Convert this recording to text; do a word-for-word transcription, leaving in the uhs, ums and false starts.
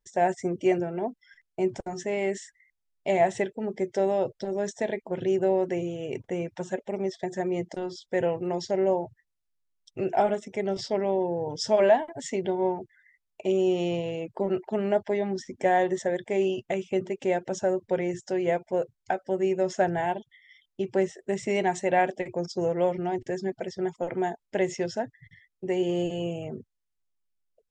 estaba sintiendo, ¿no? Entonces, eh, hacer como que todo, todo este recorrido de, de pasar por mis pensamientos, pero no solo, mm, ahora sí que no solo sola, sino eh, con, con un apoyo musical, de saber que hay, hay gente que ha pasado por esto y ha, po- ha podido sanar y pues deciden hacer arte con su dolor, ¿no? Entonces me parece una forma preciosa de,